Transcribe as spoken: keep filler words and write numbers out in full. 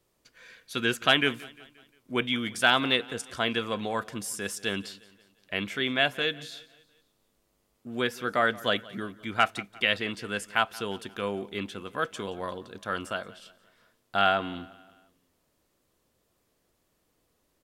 So there's kind of, when you examine it, there's kind of a more consistent entry method with regards, like, you you have to get into this capsule to go into the virtual world, it turns out. Um,